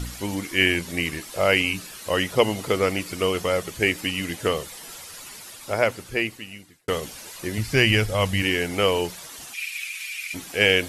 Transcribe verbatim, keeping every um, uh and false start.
food is needed, that is, are you coming because I need to know if I have to pay for you to come? I have to pay for you to come. If you say yes, I'll be there, and no, and